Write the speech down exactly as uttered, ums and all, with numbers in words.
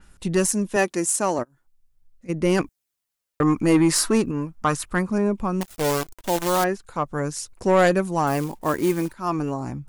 To disinfect a cellar, a damp may be sweetened by sprinkling upon the floor pulverized copperas, chloride of lime, or even common lime.